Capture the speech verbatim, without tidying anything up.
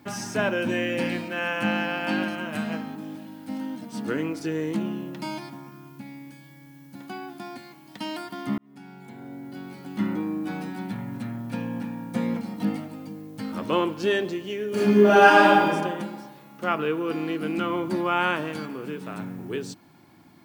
Saturday night, Springsteen. I bumped into you by mistake, probably wouldn't even know who I am, but if I whisper